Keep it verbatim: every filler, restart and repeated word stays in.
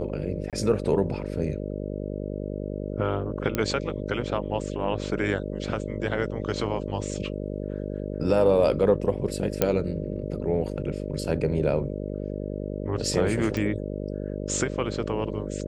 يعني تحس اني رحت اوروبا حرفيا. آه، بتكلم شكلك ما بتتكلمش عن مصر، معرفش ليه، يعني مش حاسس ان دي حاجات ممكن اشوفها في مصر. لا لا لا، جرب تروح بورسعيد فعلا، تجربة مختلفة. بورسعيد جميلة أوي، بس هي مش بورسعيد، مشهورة. ودي الصيف ولا الشتا برضه؟